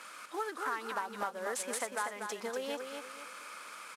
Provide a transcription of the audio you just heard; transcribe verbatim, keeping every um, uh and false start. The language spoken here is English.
I wasn't crying about mothers, he said rather indignantly.